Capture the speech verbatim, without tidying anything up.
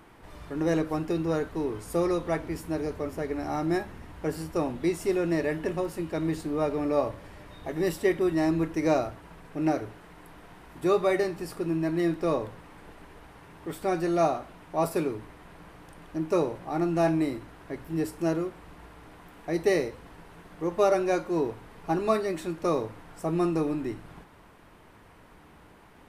రెండు వేల పంతొమ్మిది వరకు సోలో ప్రాక్టీషనర్గా కొనసాగిన ఆమె ప్రస్తుతం బీసీలోనే రెంటల్ హౌసింగ్ కమిషన్ విభాగంలో అడ్మినిస్ట్రేటివ్ న్యాయమూర్తిగా ఉన్నారు. జో బైడెన్ తీసుకున్న నిర్ణయంతో కృష్ణా జిల్లా వాసులు ఎంతో ఆనందాన్ని వ్యక్తం చేస్తున్నారు. అయితే రూపారంగాకు హనుమాన్ జంక్షన్తో సంబంధం ఉంది.